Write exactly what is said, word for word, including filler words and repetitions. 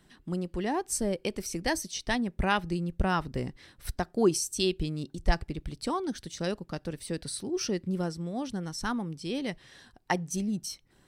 Манипуляция – это всегда сочетание правды и неправды в такой степени и так переплетенных, что человеку, который все это слушает, невозможно на самом деле отделить